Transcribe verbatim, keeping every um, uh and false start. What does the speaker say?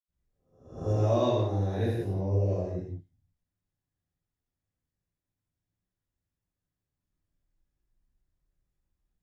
اه، انا عرفت الموضوع ده ايوه.